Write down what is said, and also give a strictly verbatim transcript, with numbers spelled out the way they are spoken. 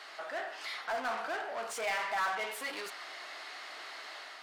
അത് നമുക്ക് ചെയ്യാം ടാബ്ലറ്റ്സ് യൂസ്